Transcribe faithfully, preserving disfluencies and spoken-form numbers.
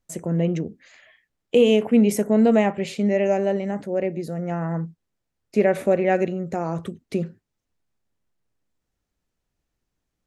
seconda in giù. E quindi secondo me, a prescindere dall'allenatore, bisogna tirar fuori la grinta a tutti.